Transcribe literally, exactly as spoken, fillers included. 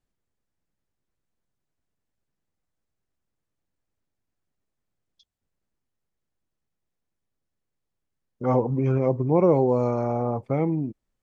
هو- يعني بالمره هو فاهم.